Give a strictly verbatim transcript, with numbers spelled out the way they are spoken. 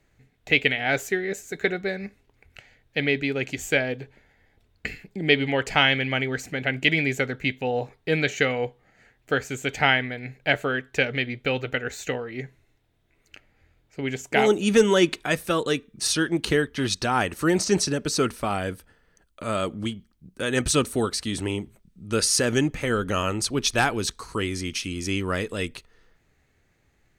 taken as serious as it could have been. And maybe, like you said, maybe more time and money were spent on getting these other people in the show versus the time and effort to maybe build a better story. So we just got... Well, and even, like, I felt like certain characters died. For instance, in episode five, uh, we... In episode four, excuse me, the seven Paragons, which that was crazy cheesy, right? Like,